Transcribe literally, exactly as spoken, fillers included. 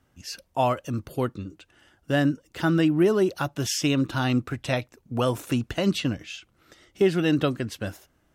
are important, then can they really at the same time protect wealthy pensioners? Here's what Ian Duncan Smith.